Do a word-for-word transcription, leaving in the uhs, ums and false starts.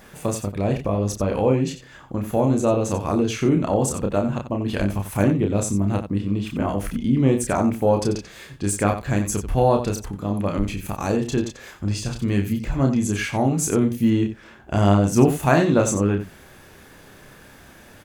was Vergleichbares bei euch und vorne sah das auch alles schön aus, aber dann hat man mich einfach fallen gelassen, man hat mich nicht mehr auf die E-Mails geantwortet, es gab keinen Support, das Programm war irgendwie veraltet und ich dachte mir, wie kann man diese Chance irgendwie äh, so fallen lassen oder